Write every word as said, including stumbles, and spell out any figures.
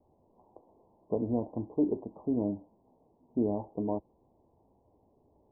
But he has completed the clearing here, the mark.